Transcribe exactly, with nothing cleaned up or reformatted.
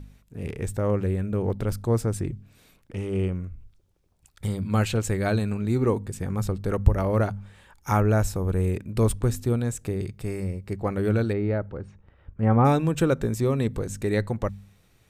eh, he estado leyendo otras cosas y eh, eh, Marshall Segal en un libro que se llama Soltero por Ahora habla sobre dos cuestiones que, que, que cuando yo las leía pues me llamaban mucho la atención y pues quería compartir